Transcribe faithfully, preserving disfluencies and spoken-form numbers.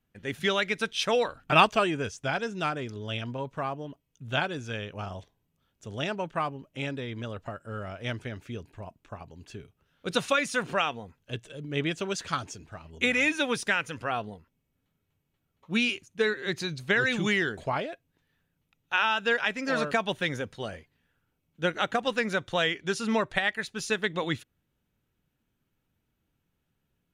They feel like it's a chore. And I'll tell you this, that is not a Lambo problem. That is a, well, it's a Lambo problem and a Miller Park or uh, AmFam Field pro- problem too. It's a Fiserv problem. It's, maybe it's a Wisconsin problem. It is a Wisconsin problem. We there. It's it's very weird. Quiet. Uh there. I think there's or, a couple things at play. There are a couple things at play. This is more Packer specific, but we.